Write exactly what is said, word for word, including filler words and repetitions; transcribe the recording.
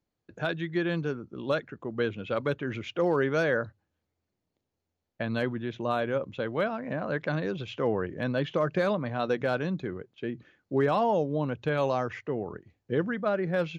how'd you get into the electrical business? I bet there's a story there. And they would just light up and say, well, yeah, there kind of is a story. And they start telling me how they got into it. See, we all want to tell our story. Everybody has